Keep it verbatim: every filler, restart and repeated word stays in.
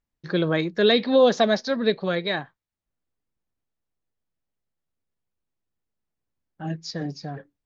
बिल्कुल भाई, तो लाइक वो सेमेस्टर ब्रेक हुआ है क्या? अच्छा अच्छा।